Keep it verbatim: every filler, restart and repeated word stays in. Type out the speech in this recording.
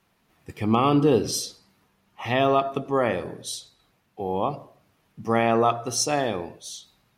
The command is "hail up the brails" or "brail up the sails".